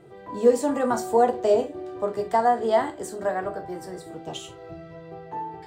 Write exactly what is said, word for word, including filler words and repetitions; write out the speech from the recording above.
Y hoy sonrío más fuerte porque cada día es un regalo que pienso disfrutar.